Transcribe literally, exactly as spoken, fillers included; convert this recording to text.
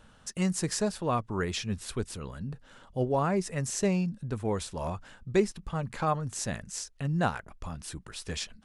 In successful operation in Switzerland, a wise and sane divorce law based upon common sense and not upon superstition.